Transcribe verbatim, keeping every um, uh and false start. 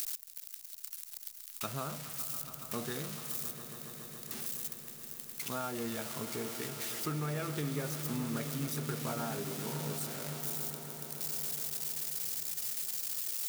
Ajá, ok. Ah, ya, ya, ok, ok. Pero no hay algo que digas, mmm, aquí se prepara algo, ¿no? O sea,